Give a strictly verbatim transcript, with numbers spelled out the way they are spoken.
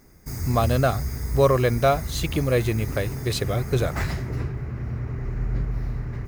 मानोना बरलेण्डआ सिक्किम रायजोनिफ्राय बेसेबा गोजान।